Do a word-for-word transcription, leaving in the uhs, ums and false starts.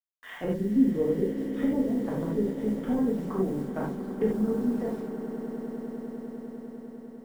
È visibile che c'è una percezione di colpa per non